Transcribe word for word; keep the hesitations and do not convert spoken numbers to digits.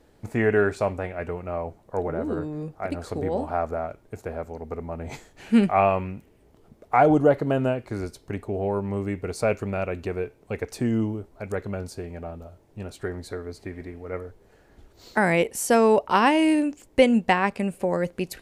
theater or something. I don't know, or whatever. Ooh, I know cool. some people have that if they have a little bit of money. um, I would recommend that because it's a pretty cool horror movie. But aside from that, I'd give it like a two. I'd recommend seeing it on a you know streaming service, D V D, whatever. All right, so I've been back and forth between